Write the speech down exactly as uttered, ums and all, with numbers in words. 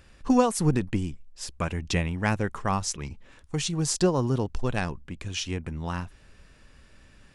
"Who else would it be?" sputtered Jenny rather crossly, for she was still a little put out because she had been laughing.